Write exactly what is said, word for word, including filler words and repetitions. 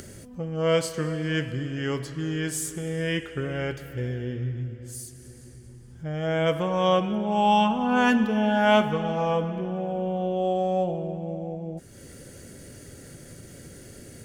first revealed his sacred face, evermore and evermore.